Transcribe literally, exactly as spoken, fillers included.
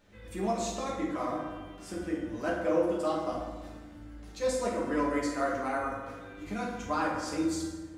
If you want to stop your car, simply let go of the top button. Just like a real race car driver, you cannot drive the same